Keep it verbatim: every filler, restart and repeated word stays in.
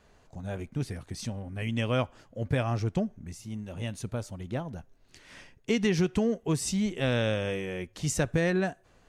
qu'on a avec nous. C'est-à-dire que si on a une erreur, on perd un jeton, mais si rien ne se passe, on les garde. Et des jetons aussi euh, qui s'appellent